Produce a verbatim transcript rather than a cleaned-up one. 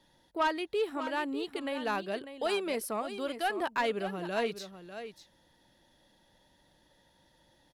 Quality हमरा नीक नहि लागल, ओहिमे सँ दुर्गन्ध आबि रहल अछि।